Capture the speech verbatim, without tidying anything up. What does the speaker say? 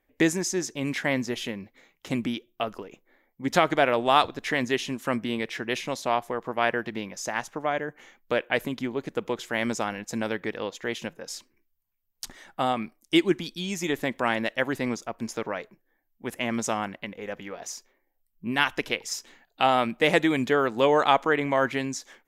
businesses in transition can be ugly. We talk about it a lot with the transition from being a traditional software provider to being a SaaS provider, but I think you look at the books for Amazon and it's another good illustration of this. Um, it would be easy to think, Brian, that everything was up and to the right with Amazon and A W S. Not the case. Um, they had to endure lower operating margins